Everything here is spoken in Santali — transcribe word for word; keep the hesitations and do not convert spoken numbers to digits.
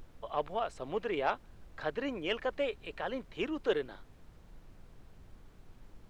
ᱟᱵᱚᱣᱟᱜ ᱥᱟᱹᱢᱩᱫ ᱨᱮᱭᱟᱜ ᱠᱷᱟᱹᱫᱽᱨᱤᱧ ᱧᱮᱞ ᱠᱟᱛᱮ ᱮᱠᱟᱞᱤᱧ ᱛᱷᱤᱨ ᱩᱛᱟᱹᱨᱮᱱᱟ ᱾